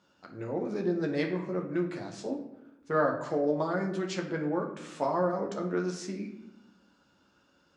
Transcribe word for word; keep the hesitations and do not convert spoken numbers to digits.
Know that in the neighborhood of Newcastle there are coal mines which have been worked far out under the sea?